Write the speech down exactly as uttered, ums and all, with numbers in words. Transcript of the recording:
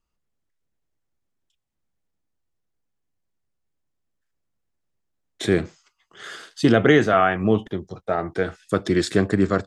Sì. Sì, la presa è molto importante, infatti rischi anche di farti